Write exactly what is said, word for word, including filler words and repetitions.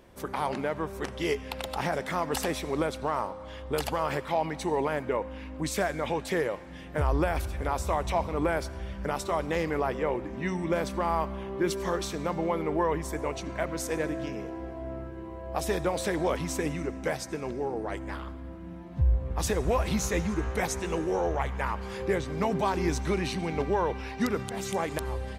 I'll never forget, I had a conversation with Les Brown. Les Brown had called me to Orlando. We sat in the hotel, and I left, and I started talking to Les, and I started naming like, yo, you, Les Brown, this person, number one in the world. He said, don't you ever say that again. I said, don't say what? He said, you the best in the world right now. I said, what? He said, you the best in the world right now. There's nobody as good as you in the world. You're the best right now.